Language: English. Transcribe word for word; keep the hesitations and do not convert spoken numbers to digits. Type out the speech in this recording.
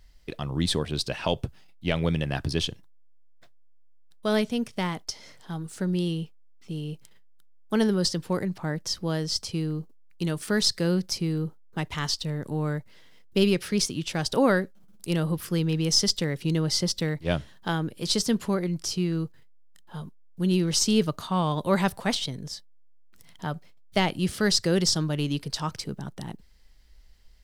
on resources to help young women in that position? Well, I think that um, for me, the one of the most important parts was to, you know, first go to my pastor or maybe a priest that you trust, or, you know, hopefully maybe a sister, if you know a sister. Yeah. Um, it's just important to, um, when you receive a call or have questions, uh, that you first go to somebody that you can talk to about that.